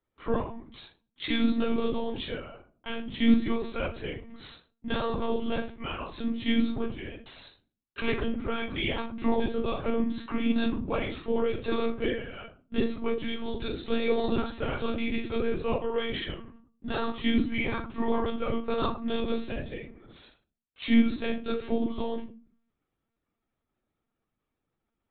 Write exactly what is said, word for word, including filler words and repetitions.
Prompt. Choose Nova Launcher and choose your settings. Now hold left mouse and choose widgets. Click and drag the app drawer to the home screen and wait for it to appear. This widget will display all apps that are needed for this operation. Now choose the app drawer and open up Nova Settings. Choose Set Default on.